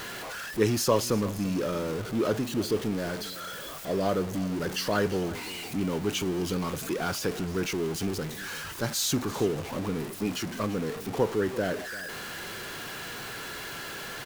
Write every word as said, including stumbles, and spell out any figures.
yeah, he saw some of the, uh, I think he was looking at a lot of the like tribal, you know, rituals and a lot of the Aztec rituals, and he was like, that's super cool. I'm gonna, I'm gonna incorporate that